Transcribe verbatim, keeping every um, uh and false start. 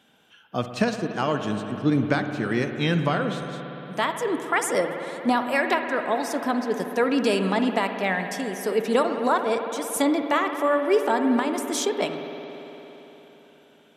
of tested allergens, including bacteria and viruses. That's impressive. Now, Air Doctor also comes with a thirty-day money-back guarantee, so if you don't love it, just send it back for a refund minus the shipping.